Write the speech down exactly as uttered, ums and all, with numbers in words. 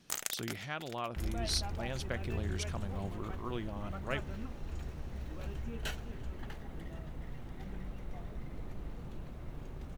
So you had a lot of these land speculators coming over early on, right?